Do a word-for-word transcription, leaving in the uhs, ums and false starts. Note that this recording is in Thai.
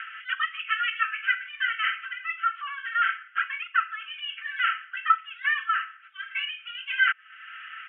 แล้วมันติดอะไรล่ะไปทำที่มันอ่ะทำไมไม่ทำพ่อมันล่ะเอาไปได้ปรับตัวให้ดีขึ้นล่ะไม่ต้องกินเหล้าอ่ะหัวไม่ได้ทิ้งกันล่ะ